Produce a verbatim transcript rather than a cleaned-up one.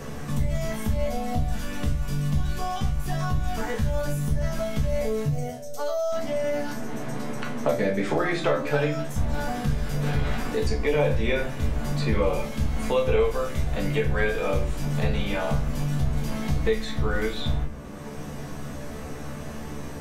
Okay, before you start cutting, it's a good idea to uh, flip it over and get rid of any uh, big screws